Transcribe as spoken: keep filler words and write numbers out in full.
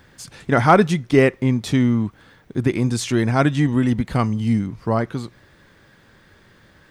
You know, how did you get into the industry and how did you really become you, right? Because